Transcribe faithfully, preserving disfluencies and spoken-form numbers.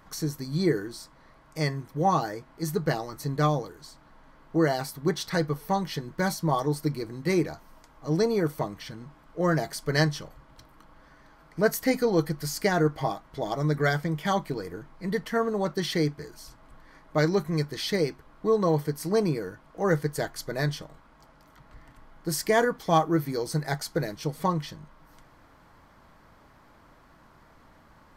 X is the years, and Y is the balance in dollars. We're asked which type of function best models the given data, a linear function or an exponential. Let's take a look at the scatter plot on the graphing calculator and determine what the shape is. By looking at the shape, we'll know if it's linear or if it's exponential. The scatter plot reveals an exponential function.